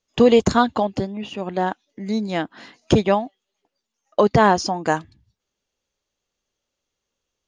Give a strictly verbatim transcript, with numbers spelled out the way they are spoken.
Tous les trains continuent sur la ligne Keihan Ōta à Sanga.